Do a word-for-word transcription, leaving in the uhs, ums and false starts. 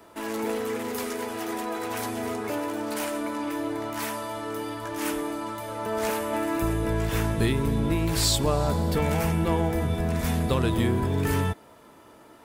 Béni soit ton nom dans le lieu